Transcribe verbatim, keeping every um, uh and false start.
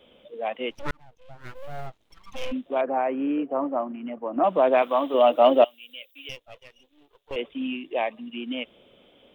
ဆိုတာတဲ့ဘာသာရေးခေါင်းဆောင်နေနဲ့ပေါ့နော်ဘာသာပေါင်းစုံခေါင်းဆောင်နေနဲ့ပြီးတဲ့အခါကျလူမှုအဖွဲ့အစည်းကလူတွေနဲ့